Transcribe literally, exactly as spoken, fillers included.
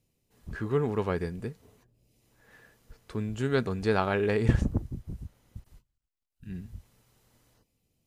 그걸 물어봐야 되는데. 돈 주면 언제 나갈래? 이런. 음.